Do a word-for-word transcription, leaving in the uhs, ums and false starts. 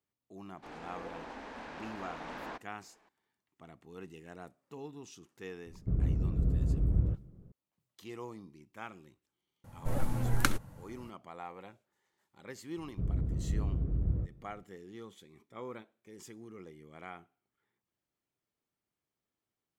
una palabra viva, eficaz, para poder llegar a todos ustedes ahí donde ustedes se encuentran. Quiero invitarle ahora mismo a oír una palabra, a recibir una impartición de parte de Dios en esta hora que de seguro le llevará